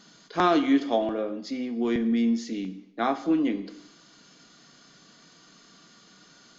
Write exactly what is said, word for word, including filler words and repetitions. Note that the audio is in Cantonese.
他與唐良智會面時也歡迎